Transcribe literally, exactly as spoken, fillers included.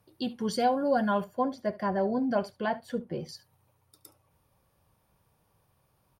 i poseu-lo en el fons de cada un dels plats sopers.